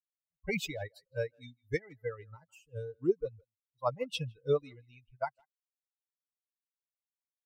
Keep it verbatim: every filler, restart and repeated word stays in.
appreciate uh, you very, very much. Uh, Ruben, as I mentioned earlier in the introduction,